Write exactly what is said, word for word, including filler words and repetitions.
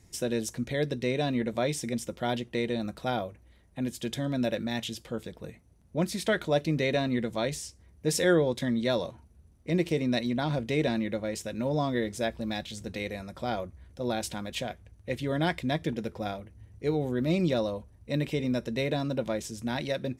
that it has compared the data on your device against the project data in the cloud, and it's determined that it matches perfectly. Once you start collecting data on your device, this arrow will turn yellow, indicating that you now have data on your device that no longer exactly matches the data in the cloud the last time it checked. If you are not connected to the cloud, it will remain yellow, indicating that the data on the device has not yet been